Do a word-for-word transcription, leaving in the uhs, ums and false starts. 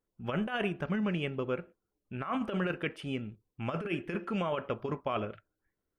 வண்டாரி தமிழ்மணி என்பவர் நாம் தமிழர் கட்சியின் மதுரை தெற்கு மாவட்ட பொறுப்பாளர்.